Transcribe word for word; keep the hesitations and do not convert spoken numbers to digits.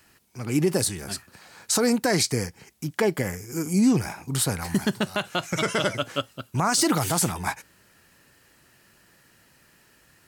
なんか入れたりするじゃないですか、はい、それに対して一回一回言うなようるさいなお前とか回してる感出すなお前